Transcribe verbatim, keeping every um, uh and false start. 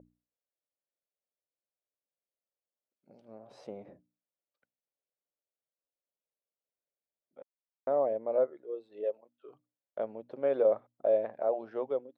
Ah, sim. Não, é maravilhoso e é muito é muito melhor. É, ah, o jogo é muito